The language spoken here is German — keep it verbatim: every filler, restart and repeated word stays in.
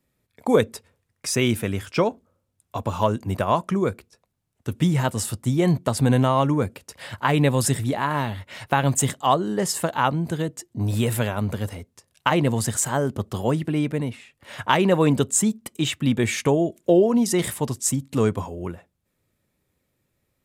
Gut, gesehen vielleicht schon, aber halt nicht angeschaut. Dabei hat er es verdient, dass man ihn anschaut. Einer, der sich wie er, während sich alles verändert, nie verändert hat. Einer, der sich selber treu geblieben ist. Einer, der in der Zeit ist bleiben stehen, ohne sich von der Zeit zu überholen.